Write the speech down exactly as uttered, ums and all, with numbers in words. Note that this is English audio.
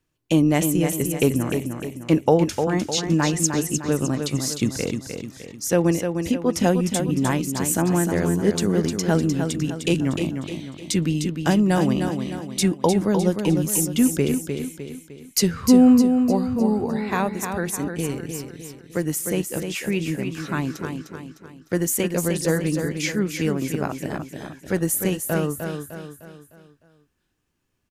And Nessius is ignorant. In Old French, nice was equivalent to stupid. So when people tell you to be nice to someone, they're literally telling you to be ignorant, to be unknowing, to overlook and be stupid to whom or who or how this person is, for the sake of treating them kindly, for the sake of reserving your true feelings about them, for the sake of